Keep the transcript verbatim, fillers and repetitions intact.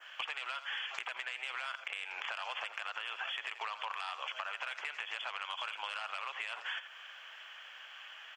de niebla y también hay niebla en Zaragoza, en Calatayud, si circulan por la A dos. Para evitar accidentes, ya saben, lo mejor es moderar la velocidad.